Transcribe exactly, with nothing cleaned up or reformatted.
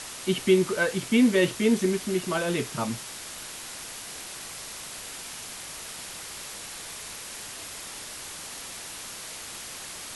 Ich bin, äh, ich bin, wer ich bin. Sie müssen mich mal erlebt haben.